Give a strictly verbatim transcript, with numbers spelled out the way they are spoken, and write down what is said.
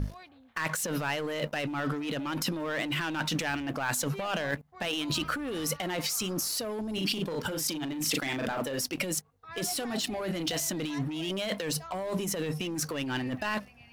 Acts of Violet by Margarita Montemor and How Not to Drown in a Glass of Water by Angie Cruz. And I've seen so many people posting on Instagram about those because it's so much more than just somebody reading it. There's all these other things going on in the back